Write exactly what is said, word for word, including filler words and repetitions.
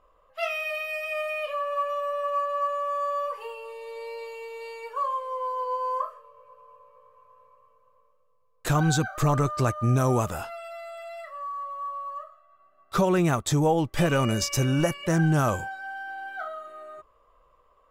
Comes a product like no other, calling out to all pet owners to let them know